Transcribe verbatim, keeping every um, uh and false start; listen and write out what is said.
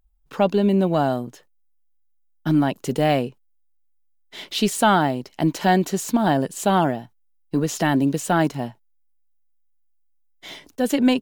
problem in the world. Unlike today. She sighed and turned to smile at Sarah, who was standing beside her. Does it make